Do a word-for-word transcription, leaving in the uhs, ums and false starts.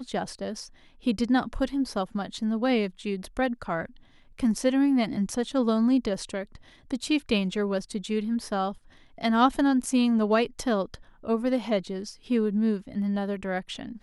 justice, he did not put himself much in the way of Jude's bread cart, considering that in such a lonely district the chief danger was to Jude himself, and often on seeing the white tilt over the hedges he would move in another direction.